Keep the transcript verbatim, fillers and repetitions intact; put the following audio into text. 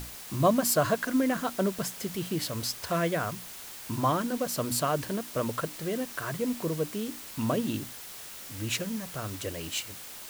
मम सहकर्मिणः अनुपस्थितिः संस्थायां मानवसंसाधनप्रमुखत्वेन कार्यं कुर्वती मयि विषण्णतां जनयिष्यति।